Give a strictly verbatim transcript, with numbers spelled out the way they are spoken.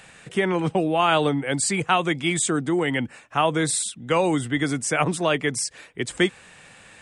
in a little while and, and see how the geese are doing and how this goes, because it sounds like it's it's fake.